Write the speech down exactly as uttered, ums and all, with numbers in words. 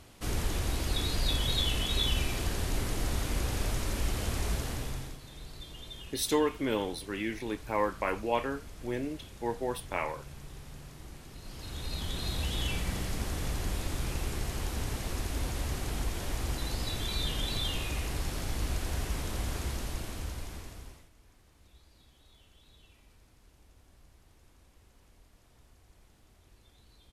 Historic mills were usually powered by water, wind, or horsepower.